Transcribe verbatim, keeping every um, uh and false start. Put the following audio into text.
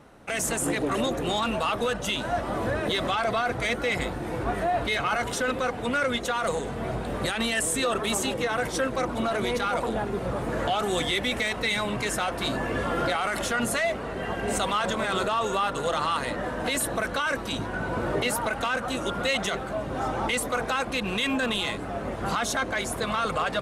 RSS के प्रमुख मोहन भागवत जी ये बार बार कहते हैं कि आरक्षण पर पुनर्विचार हो, यानी एससी और बीसी के आरक्षण पर पुनर्विचार हो। और वो ये भी कहते हैं उनके साथी कि आरक्षण से समाज में अलगाववाद हो रहा है। इस प्रकार की इस प्रकार की उत्तेजक, इस प्रकार की निंदनीय भाषा का इस्तेमाल भाजपा